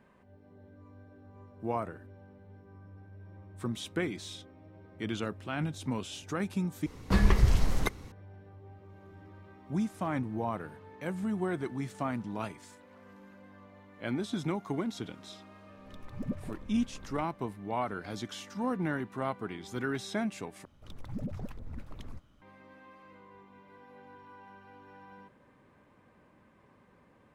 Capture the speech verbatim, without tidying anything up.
Water. From space, it is our planet's most striking feature. We find water everywhere that we find life. And this is no coincidence. For each drop of water has extraordinary properties that are essential for